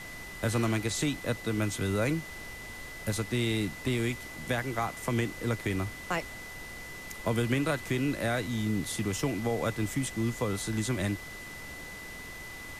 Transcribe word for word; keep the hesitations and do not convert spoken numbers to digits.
Altså når man kan se, at øh, man sveder, ikke? Altså det, det er jo ikke hverken rart for mænd eller kvinder. Nej. Og hvis mindre at kvinden er i en situation, hvor at den fysiske udfoldelse ligesom er en